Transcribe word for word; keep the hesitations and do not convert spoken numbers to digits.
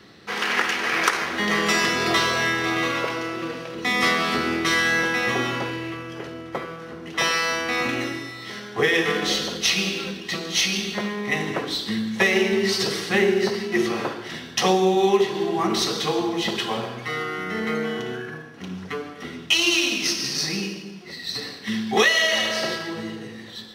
We're cheek to cheek and face to face. If I told you once, I told you twice. East is east, west